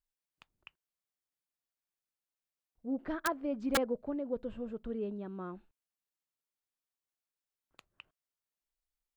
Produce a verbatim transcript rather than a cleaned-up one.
Guka athĩnjire ngũkũ nĩguo tũcũcũ tũrĩe nyama.